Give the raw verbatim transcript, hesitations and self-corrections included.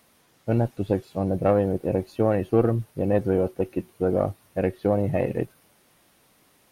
Õnnetuseks on need ravimid erektsioonisurm ja need võivad tekitada ka erektsioonihäireid.